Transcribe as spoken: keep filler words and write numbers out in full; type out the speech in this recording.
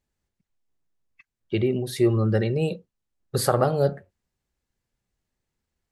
Jadi Museum London ini besar banget.